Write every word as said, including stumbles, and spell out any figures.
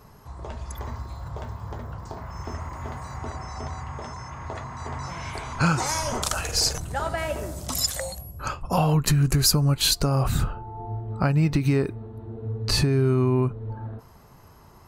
Nice. Oh, dude, there's so much stuff. I need to get to